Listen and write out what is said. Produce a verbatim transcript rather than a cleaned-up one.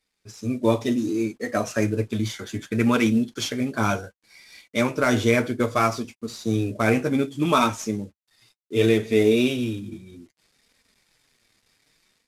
assim, igual aquele, aquela saída daquele show, tipo, que eu demorei muito para chegar em casa. É um trajeto que eu faço, tipo assim, quarenta minutos no máximo. Eu levei